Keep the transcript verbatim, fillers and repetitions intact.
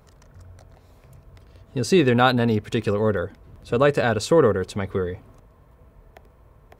You'll see they're not in any particular order, so I'd like to add a sort order to my query.